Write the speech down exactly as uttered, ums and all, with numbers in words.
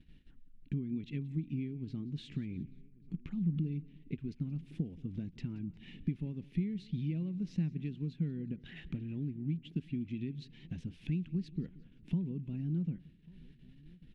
during which every ear was on the strain, but probably it was not a fourth of that time before the fierce yell of the savages was heard, but it only reached the fugitives as a faint whisper, followed by another.